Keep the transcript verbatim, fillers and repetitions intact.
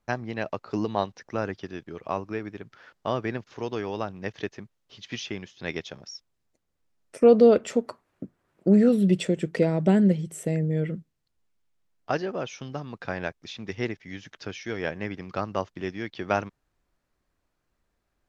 hem yine akıllı mantıklı hareket ediyor, algılayabilirim. Ama benim Frodo'ya olan nefretim hiçbir şeyin üstüne geçemez. Frodo çok uyuz bir çocuk ya. Ben de hiç sevmiyorum. Acaba şundan mı kaynaklı? Şimdi herif yüzük taşıyor ya, ne bileyim, Gandalf bile diyor ki ver